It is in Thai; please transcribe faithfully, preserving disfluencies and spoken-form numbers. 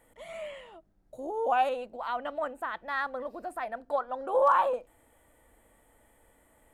คุยกูเอาน้ำมนต์สาดหน้ามึงแล้วกูจะใส่น้ำกรดลงด้วย